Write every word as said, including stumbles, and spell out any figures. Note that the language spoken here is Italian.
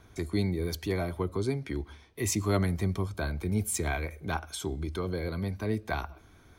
e quindi respirare qualcosa in più, è sicuramente importante iniziare da subito, avere la mentalità